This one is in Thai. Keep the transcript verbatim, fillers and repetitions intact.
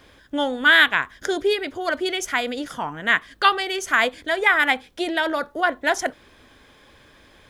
งงมากอ่ะคือพี่ไปพูดแล้วพี่ได้ใช้ไหมอีของนั้นน่ะก็ไม่ได้ใช้แล้วยาอะไรกินแล้วลดอ้วนแล้วฉัน